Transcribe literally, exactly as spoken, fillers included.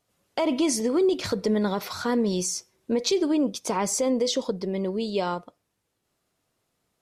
Argaz d win i ixeddmen ɣef uxxam-is, mačči d win yettɛassan d acu xeddmen wiyaḍ.